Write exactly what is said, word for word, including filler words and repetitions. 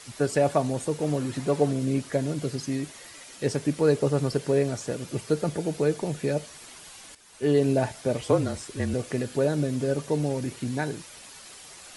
usted sea famoso como Luisito Comunica, ¿no? Entonces sí, ese tipo de cosas no se pueden hacer. Usted tampoco puede confiar en las personas, en lo que le puedan vender como original.